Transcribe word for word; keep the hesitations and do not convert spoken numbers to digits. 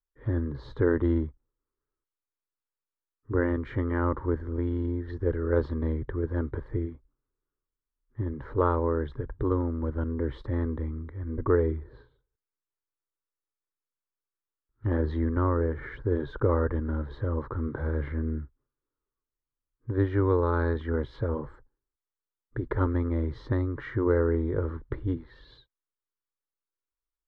and sturdy, branching out with leaves that resonate with empathy, and flowers that bloom with understanding and grace. As you nourish this garden of self-compassion, visualize yourself becoming a sanctuary of peace,